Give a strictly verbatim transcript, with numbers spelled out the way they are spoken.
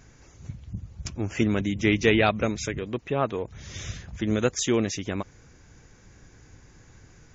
un film di J J Abrams che ho doppiato, un film d'azione, si chiama